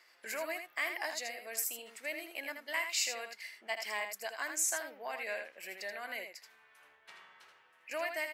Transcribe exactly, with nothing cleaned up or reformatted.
Rohit and Ajay were seen twinning in a black shirt that had the Unsung Warrior written on it. Rohit had